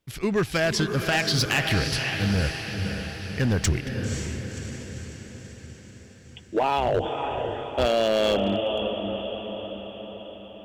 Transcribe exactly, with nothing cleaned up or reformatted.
If Uber Fax is accurate in their in their tweet. Wow. Um,